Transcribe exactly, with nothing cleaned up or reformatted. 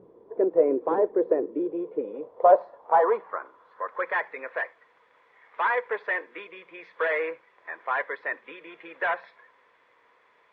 Contain five percent D D T plus pyrethrin for quick-acting effect. five percent D D T spray and five percent D D T dust